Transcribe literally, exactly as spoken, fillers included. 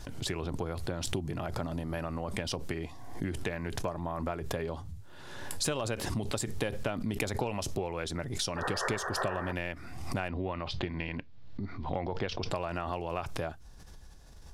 silloisen puheenjohtajan Stubbin aikana niin meinannut oikein sopii yhteen. Nyt varmaan välit ei ole sellaiset, mutta sitten, että mikä se kolmas puolue esimerkiksi on, että jos keskustalla menee näin huonosti, niin onko keskustalla enää halua lähteä